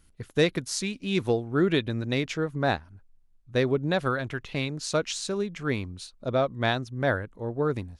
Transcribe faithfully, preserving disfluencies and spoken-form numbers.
If they could see evil rooted in the nature of man, they would never entertain such silly dreams about man's merit or worthiness.